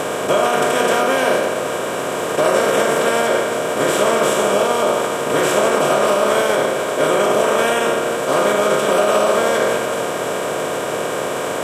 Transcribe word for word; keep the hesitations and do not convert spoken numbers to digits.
আজকে যাবে তাদের ক্ষেত্রে বিষয় শুভ, বিষয় ভালো হবে। এগুলো করবেন, আমি বলছি ভালো হবে।